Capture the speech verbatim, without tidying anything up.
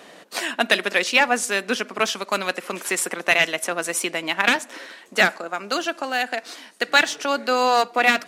Анатолій Петрович, я вас дуже попрошу виконувати функції секретаря для цього засідання. Гаразд? Дякую вам дуже, колеги. Тепер щодо порядку